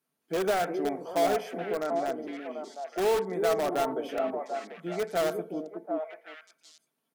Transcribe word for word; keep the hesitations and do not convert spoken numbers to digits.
پدر جون خواهش میکنم نمیدونم قول میدم آدم بشم دیگه طرف دود